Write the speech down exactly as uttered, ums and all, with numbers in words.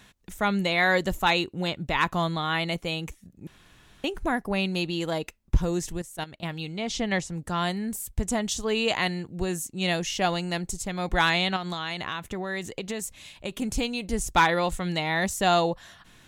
from there, the fight went back online. I think, I think Mark Wayne maybe like posed with some ammunition or some guns potentially and was, you know, showing them to Tim O'Brien online afterwards. It just, it continued to spiral from there. So